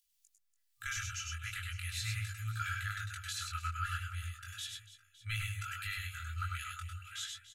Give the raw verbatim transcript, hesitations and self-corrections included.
Kysymys oli pikemminkin siitä, kuinka hän käytettävissä olevan ajan viettäisi, mihin tai keille nämä mieltä tulisi.